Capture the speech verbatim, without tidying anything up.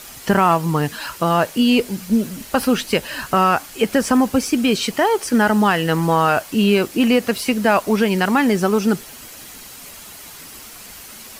травмы. И, послушайте, это само по себе считается нормальным, и, или это всегда уже ненормально и заложено